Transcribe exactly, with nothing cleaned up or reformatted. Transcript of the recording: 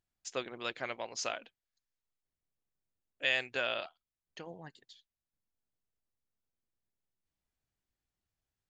still going to be like kind of on the side. And uh don't like it.